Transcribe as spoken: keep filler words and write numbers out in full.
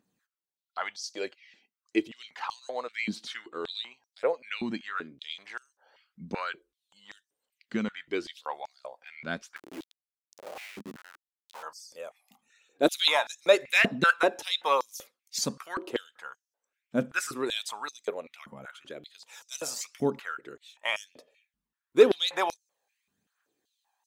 I would just be like, if you encounter one of these too early, I don't know that you're in danger, but you're going to be busy for a while, and that's the... Yeah. That's, yeah, that, that, that type of support character, that, this is really, that's a really good one to talk about, actually, Chad, because that is a support character, and they will make, they will,